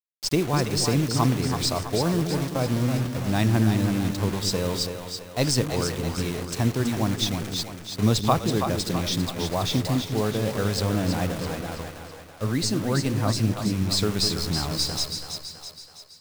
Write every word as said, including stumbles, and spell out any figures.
Statewide, the same accommodator saw four hundred thirty-five million of nine hundred million in total sales exit Oregon via ten thirty-one exchange. The most popular destinations were Washington, Florida, Arizona, and Idaho. A recent Oregon Housing and Community Services analysis